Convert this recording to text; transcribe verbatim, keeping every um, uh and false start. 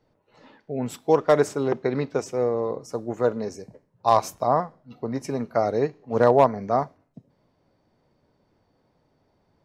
un scor care să le permită să, să guverneze. Asta în condițiile în care mureau oameni, da?